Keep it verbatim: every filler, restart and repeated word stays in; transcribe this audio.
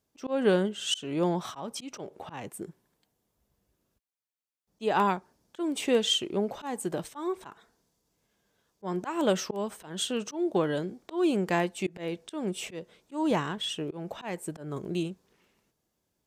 桌人使用好几种筷子。第二，正确使用筷子的方法。往大了说，凡是中国人都应该具备正确、优雅使用筷子的能力。